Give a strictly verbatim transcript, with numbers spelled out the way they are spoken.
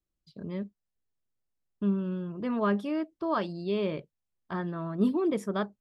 ですよね。うん、でも和牛とはいえ、あの、日本で育っ